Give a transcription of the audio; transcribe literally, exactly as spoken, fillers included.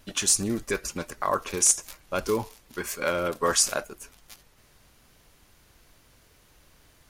features new diplomatic artist Bado with a verse added.